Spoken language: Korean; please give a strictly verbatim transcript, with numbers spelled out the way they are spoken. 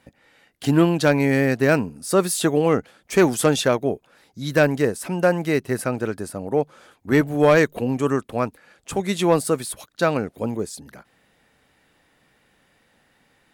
기능장애에 대한 서비스 제공을 최우선시하고 이 단계, 삼 단계 대상자를 대상으로 외부와의 공조를 통한 초기 지원 서비스 확장을 권고했습니다.